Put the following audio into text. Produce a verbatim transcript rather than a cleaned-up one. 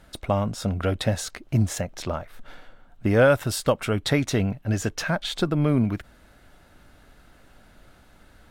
plants and grotesque insect life. The Earth has stopped rotating and is attached to the Moon with